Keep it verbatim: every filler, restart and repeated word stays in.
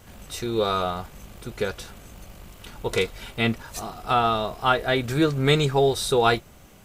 to uh, to cut. Okay, and uh, uh, I, I drilled many holes, so I